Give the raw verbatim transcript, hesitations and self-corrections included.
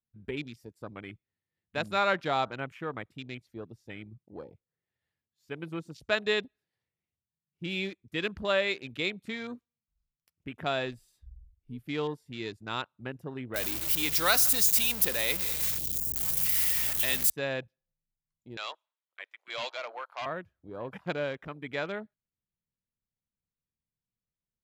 babysit somebody. That's mm. not our job, and I'm sure my teammates feel the same way. Simmons was suspended. He didn't play in game two because he feels he is not mentally ready. He addressed his team today and said, you know, I think we all got to work hard. We all got to come together.